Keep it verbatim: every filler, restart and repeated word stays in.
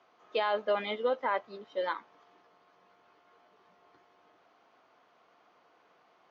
که از دانشگاه تعطیل شدم